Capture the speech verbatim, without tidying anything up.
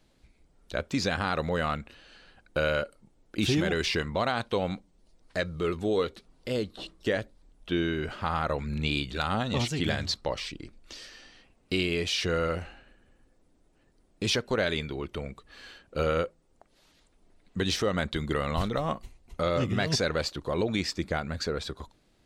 Tehát tizenhárom olyan ö, ismerősöm, barátom, ebből volt egy, kettő, három, négy lány, az és igen. kilenc pasi. És, ö, és akkor elindultunk. Ö, vagyis fölmentünk Grönlandra, ö, megszerveztük a logisztikát, megszerveztük a